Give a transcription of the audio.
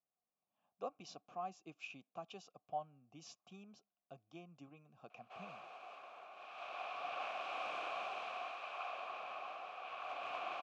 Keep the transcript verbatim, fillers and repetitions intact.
Don't be surprised if she touches upon these themes again during her campaign.